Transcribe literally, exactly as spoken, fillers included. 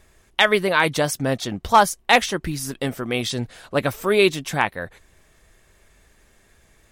Everything I just mentioned, plus extra pieces of information like a free agent tracker.